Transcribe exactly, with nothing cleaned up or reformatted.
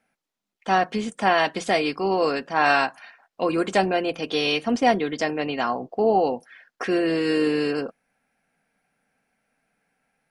다 비슷한 비슷하이고 다 어, 요리 장면이 되게 섬세한 요리 장면이 나오고 그